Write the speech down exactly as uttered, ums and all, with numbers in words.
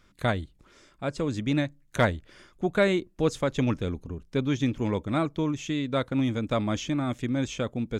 Cai. Ați auzit bine? Cai. Cu cai poți face multe lucruri. Te duci dintr-un loc în altul și dacă nu inventam mașina, am fi mers și acum pe